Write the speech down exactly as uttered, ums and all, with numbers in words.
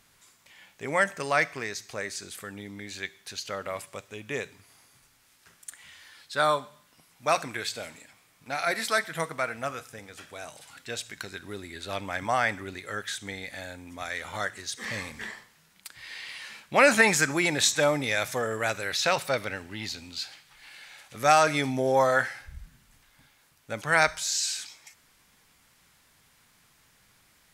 They weren't the likeliest places for new music to start off, but they did. So, welcome to Estonia. Now, I'd just like to talk about another thing as well, just because it really is on my mind, really irks me, and my heart is pained. One of the things that we in Estonia, for rather self-evident reasons, value more than perhaps